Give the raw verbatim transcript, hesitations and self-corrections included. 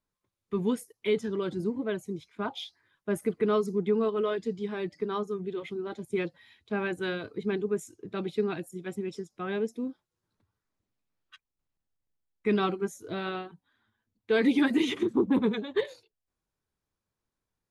bewusst ältere Leute suche, weil das finde ich Quatsch. Weil es gibt genauso gut jüngere Leute, die halt genauso, wie du auch schon gesagt hast, die halt teilweise, ich meine, du bist, glaube ich, jünger als ich, weiß nicht, welches Baujahr bist du? Genau, du bist äh, deutlich jünger als ich.